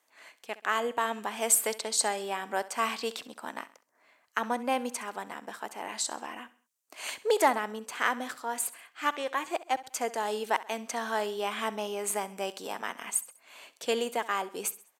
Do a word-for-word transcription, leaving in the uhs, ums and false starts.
که قلبم و حس چشاییم را تحریک می کند. اما نمی توانم به خاطرش آورم. می دانم این طعم خاص حقیقت ابتدایی و انتهایی همه زندگی من است. کلید قلبی است